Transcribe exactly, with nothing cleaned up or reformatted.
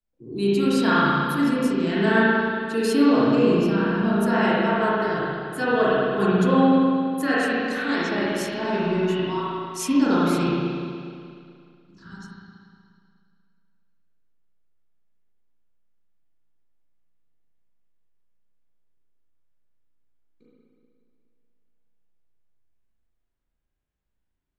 你就想最近几年呢，就先稳定一下，然后再慢慢的在稳稳中再去看一下其他有没有什么新的东西。看一下。